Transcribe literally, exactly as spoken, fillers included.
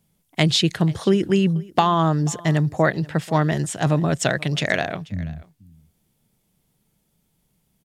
and she completely bombs an important performance of a Mozart concerto.